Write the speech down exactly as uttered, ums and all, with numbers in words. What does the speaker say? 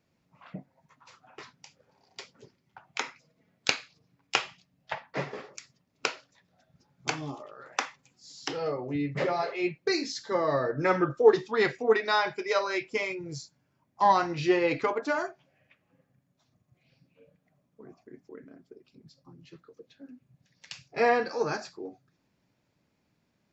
So we've got a base card, numbered forty-three of forty-nine for the L A Kings, Anze Kopitar. forty-three of forty-nine for the Kings, Anze Kopitar. And, oh, that's cool.